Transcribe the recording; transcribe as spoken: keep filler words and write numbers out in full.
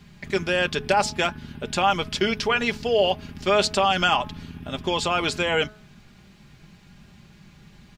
Second there to Duska, a time of two twenty-four, first time out. And of course I was there in